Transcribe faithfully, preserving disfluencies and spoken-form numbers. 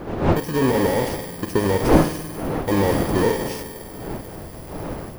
Put it in my mouth between my teeth, on my lips.